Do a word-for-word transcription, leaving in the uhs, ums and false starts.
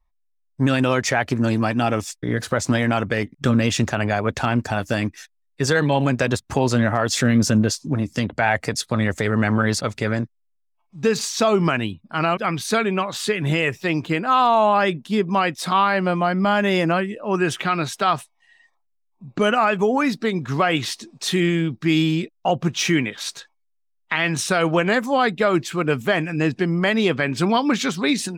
million dollar check, even though you might not have, you expressed that you're not a big donation kind of guy with time kind of thing. Is there a moment that just pulls on your heartstrings and just when you think back, it's one of your favorite memories of giving? There's so many. And I, I'm certainly not sitting here thinking, oh, I give my time and my money and I, all this kind of stuff. But I've always been graced to be opportunist. And so whenever I go to an event, and there's been many events, and one was just recent,